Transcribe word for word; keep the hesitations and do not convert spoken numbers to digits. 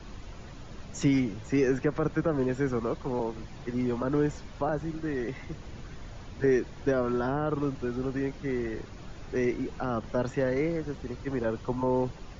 Sí, sí, es que aparte también es eso, ¿no? Como el idioma no es fácil de, de, de hablarlo, entonces uno tiene que eh, y adaptarse a ellos, tiene que mirar cómo